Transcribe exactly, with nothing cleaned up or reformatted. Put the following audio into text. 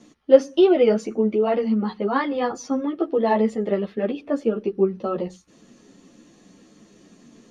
Los híbridos y cultivares de Masdevallia son muy populares entre los floristas y horticultores.